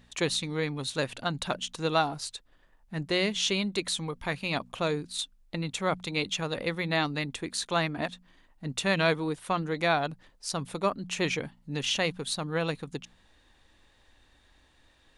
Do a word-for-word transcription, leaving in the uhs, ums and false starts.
The dressing room was left untouched to the last, and there she and Dixon were packing up clothes and interrupting each other every now and then to exclaim at, and turn over with fond regard, some forgotten treasure in the shape of some relic of the